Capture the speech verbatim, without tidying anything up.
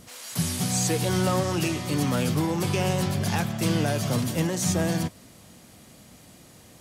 Sitting lonely in my room again, acting like I'm innocent.